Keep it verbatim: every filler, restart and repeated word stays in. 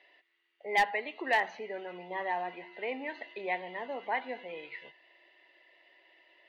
La película ha sido nominada a varios premios y ha ganado varios de ellos.